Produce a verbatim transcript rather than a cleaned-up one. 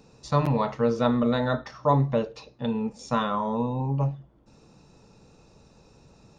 somewhat resembling a trumpet in sound.